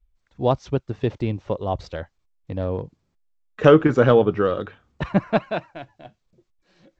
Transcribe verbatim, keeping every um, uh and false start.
what's with the fifteen foot lobster? You know, Coke is a hell of a drug.